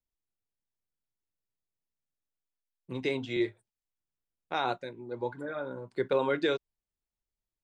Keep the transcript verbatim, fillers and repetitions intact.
Entendi. Ah, tá- é bom que melhora, né? Porque, pelo amor de Deus.